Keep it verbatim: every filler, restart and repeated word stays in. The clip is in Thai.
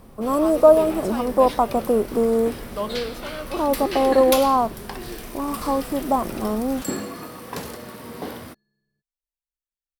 แม่นี่ก็ยังเห็นทำตัวปกติดีใครจะไปรู้ล่ะว่าเขาคิดแบบนั้น